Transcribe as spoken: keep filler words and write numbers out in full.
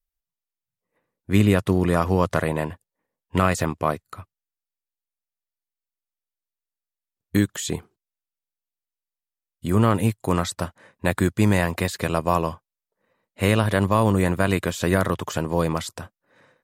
Vilja Tuulia Huotarinen, Naisen paikka. Yksi. Junan ikkunasta näkyy pimeän keskellä valo. Heilahdan vaunujen välikössä jarrutuksen voimasta.